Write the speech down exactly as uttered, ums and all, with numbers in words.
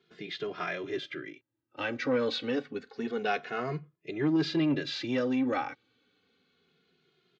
Northeast Ohio history. I'm Troy L. Smith with Cleveland dot com, and you're listening to C L E Rock.